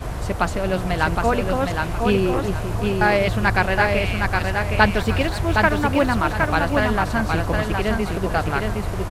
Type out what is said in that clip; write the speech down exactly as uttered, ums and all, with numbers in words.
ese paseo de los melancólicos, melancólicos y, y, y es una carrera que es una carrera que tanto si quieres buscar una buena marca para estar en la Sanse como si quieres disfrutarla.